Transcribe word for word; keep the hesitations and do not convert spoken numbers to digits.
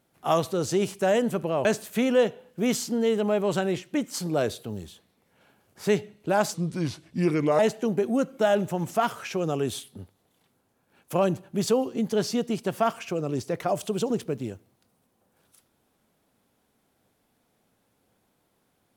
aus der Sicht der Endverbraucher. Das heißt, viele wissen nicht einmal, was eine Spitzenleistung ist. Sie lassen ihre Leistung beurteilen vom Fachjournalisten. Freund, wieso interessiert dich der Fachjournalist? Der kauft sowieso nichts bei dir.